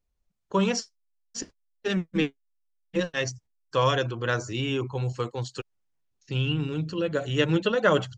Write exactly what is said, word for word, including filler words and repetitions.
conhecer mesmo a história do Brasil, como foi construído. Sim, muito legal. E é muito legal, tipo,